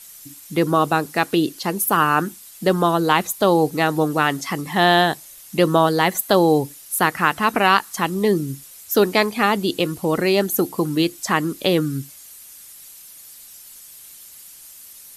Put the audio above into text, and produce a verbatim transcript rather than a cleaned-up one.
เดอะมอลล์บางกะปิชั้นสามเดอะมอลล์ไลฟ์สโตร์งามวงวานชั้นห้าเดอะมอลล์ไลฟ์สโตร์สาขาท่าพระชั้นหนึ่งศูนย์การค้าดีเอ็มโพเรียมสุขุมวิทชั้น เอ็ม